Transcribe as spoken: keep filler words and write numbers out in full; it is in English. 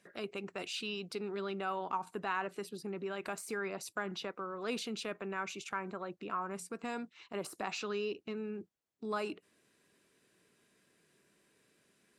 I think that she didn't really know off the bat if this was going to be like a serious friendship or relationship. And now she's trying to like be honest with him. And especially in light